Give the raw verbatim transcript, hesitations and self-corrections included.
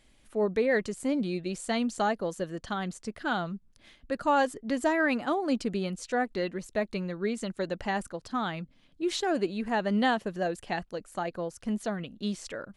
forbear to send you these same cycles of the times to come, because, desiring only to be instructed respecting the reason for the Paschal time, you show that you have enough of those Catholic cycles concerning Easter.